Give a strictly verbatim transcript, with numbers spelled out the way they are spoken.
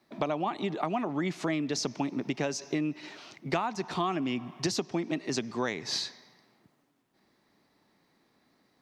But I want you to, I want to reframe disappointment, because in God's economy, disappointment is a grace.